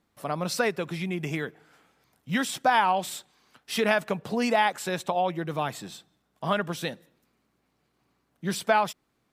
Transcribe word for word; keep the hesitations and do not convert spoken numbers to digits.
And I'm going to say it, though, because you need to hear it. Your spouse should have complete access to all your devices, one hundred percent. Your spouse